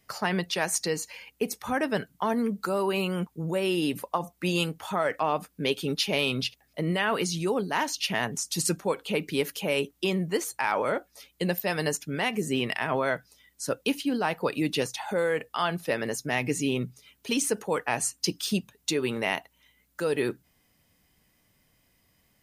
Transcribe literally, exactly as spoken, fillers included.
climate justice, it's part of an ongoing wave of being part of making change. And now is your last chance to support K P F K in this hour, in the Feminist Magazine Hour. So if you like what you just heard on Feminist Magazine, please support us to keep doing that. Go to